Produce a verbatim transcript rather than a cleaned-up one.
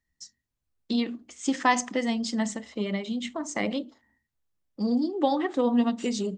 e se faz presente nessa feira, a gente consegue um bom retorno, eu acredito.